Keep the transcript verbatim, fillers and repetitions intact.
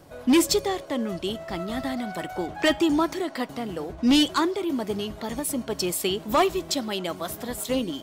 నిశ్చితార్థం నుండి కన్యాదానం వరకు ప్రతి మధుర ఘట్టంలో మీ అందరి మదిని పరవశింపజేసే వైవిధ్యమైన వస్త్ర శ్రేణి